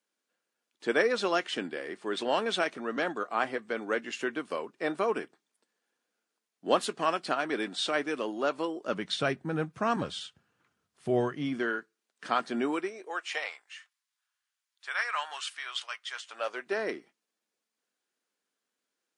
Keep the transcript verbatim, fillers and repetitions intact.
Today is Election Day. For as long as I can remember, I have been registered to vote and voted. Once upon a time, it incited a level of excitement and promise for either continuity or change. Today, it almost feels like just another day.